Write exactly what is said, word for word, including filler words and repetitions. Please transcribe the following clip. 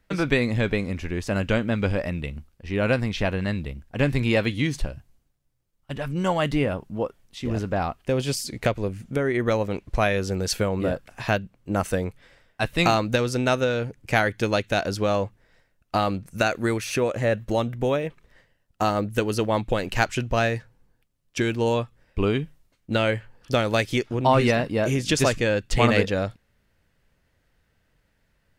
I remember being her being introduced, and I don't remember her ending. She, I don't think she had an ending. I don't think he ever used her. I have no idea what she yeah. was about. There was just a couple of very irrelevant players in this film yeah. that had nothing. I think um, there was another character like that as well. Um, that real short-haired blonde boy um, that was at one point captured by Jude Law. Blue? No. No, like he wouldn't. Oh, yeah, yeah. He's just, just like a teenager.